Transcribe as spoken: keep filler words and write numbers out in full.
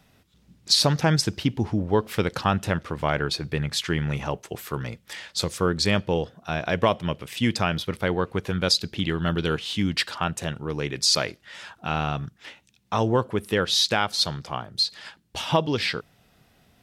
sometimes the people who work for the content providers have been extremely helpful for me. So for example, I, I brought them up a few times, but if I work with Investopedia, remember they're a huge content related site. Um, I'll work with their staff sometimes. Publisher.